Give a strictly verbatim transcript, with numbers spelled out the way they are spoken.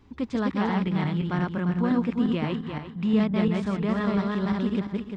Kecelakaan dengan para perempuan ketiga, dia dan saudara laki-laki